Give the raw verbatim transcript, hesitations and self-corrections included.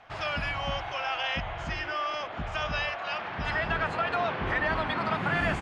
Léo pour l'arrêt, sinon ça va être la...ディフェンダーがスライド。ヘレアの見事なプレーです。